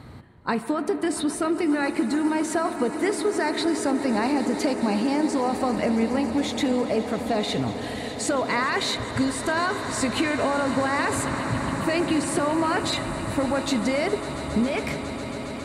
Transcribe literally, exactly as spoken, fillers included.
I thought that this was something that I could do myself, but this was actually something I had to take my hands off of and relinquish to a professional. So Ash, Gustav, Secured Auto Glass, thank you so much for what you did. Nick,